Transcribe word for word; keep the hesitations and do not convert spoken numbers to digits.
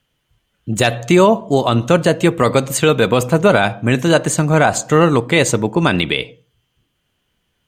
ଜାତୀୟ ଓ ଅନ୍ତର୍ଜାତୀୟ ପ୍ରଗତିଶୀଳ ବ୍ୟବସ୍ଥା ଦ୍ୱାରା ମିଳିତ ଜାତିସଂଘ ରାଷ୍ଟ୍ରର ଲୋକେ ଏସବୁକୁ ମାନିବେ ।